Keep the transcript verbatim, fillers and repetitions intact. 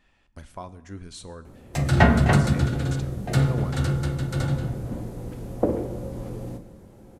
My father drew his sword and against him. No one.